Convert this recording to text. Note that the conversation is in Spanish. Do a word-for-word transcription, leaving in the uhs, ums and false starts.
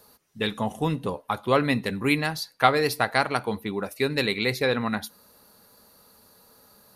Del conjunto, actualmente en ruinas, cabe destacar la configuración de la iglesia del monasterio.